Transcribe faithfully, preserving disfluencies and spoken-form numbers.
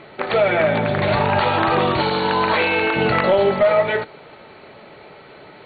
Co-founder